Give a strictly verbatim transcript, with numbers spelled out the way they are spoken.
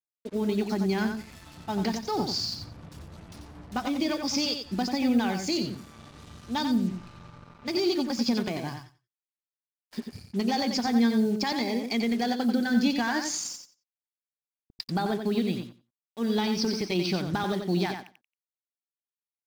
kukunin yung kanya panggastos. Baka hindi raw kasi basta yung nursing. Nag, naglilikom kasi siya ng pera. Nagla-live sa kanyang channel and then naglalapag doon ng GCash. Bawal po yun eh. Online solicitation. Bawal po yan.